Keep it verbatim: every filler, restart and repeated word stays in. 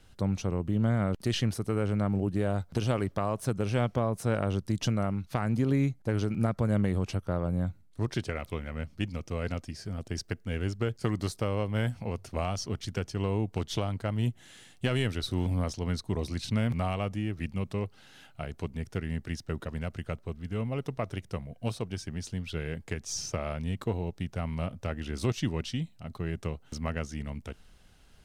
v tom, čo robíme. A teším sa teda, že nám ľudia držali palce, držia palce a že tí, čo nám fandili, takže naplňame ich očakávania. Určite naplňame. Vidno to aj na, tých, na tej spätnej väzbe, ktorú dostávame od vás, od čitateľov, pod článkami. Ja viem, že sú na Slovensku rozličné nálady, vidno to aj pod niektorými príspevkami, napríklad pod videom, ale to patrí k tomu. Osobne si myslím, že keď sa niekoho opýtam tak, že z očí v oči, ako je to s magazínom, tak